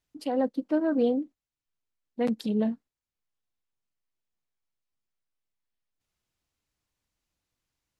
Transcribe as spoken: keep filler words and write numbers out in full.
Chalo, aquí todo bien, tranquila.